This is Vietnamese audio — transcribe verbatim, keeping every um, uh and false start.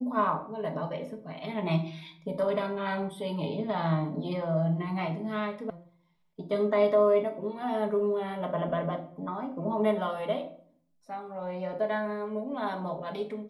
khoa học với lại bảo vệ sức khỏe rồi nè. Thì tôi đang uh, suy nghĩ là giờ ngày thứ hai thứ ba thì chân tay tôi nó cũng uh, run uh, là bật là bật nói cũng không nên lời đấy. Xong rồi giờ tôi đang muốn là một là đi trung